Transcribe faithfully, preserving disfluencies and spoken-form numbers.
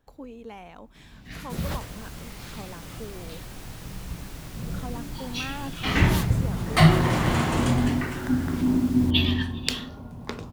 คุยแล้วเขาก็บอกว่าเขารักกูเขารักกูมากเขาไม่อยากเสียกู